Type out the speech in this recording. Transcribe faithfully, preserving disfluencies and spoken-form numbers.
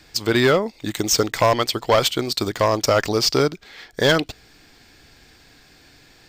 this video. You can send comments or questions to the contact listed, and